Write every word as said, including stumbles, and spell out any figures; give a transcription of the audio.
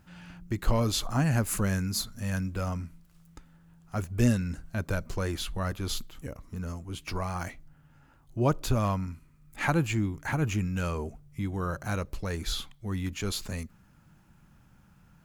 because I have friends, and um, I've been at that place where I just, yeah. you know, was dry. What? Um, how did you? How did you know you were at a place where you just think,